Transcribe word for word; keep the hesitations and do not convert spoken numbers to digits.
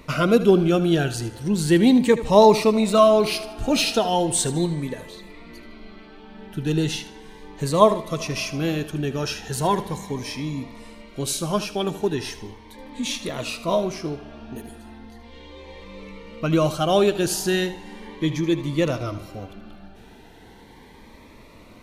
همه دنیا میارزید، رو زمین که پاشو میذاشت پشت آسمون میلرزید. تو دلش هزار تا چشمه، تو نگاش هزار تا خورشید، قصه هاش مال خودش بود، هیچکی اشکاشو نمیدید. ولی آخرای قصه یه جور دیگه رقم خورد.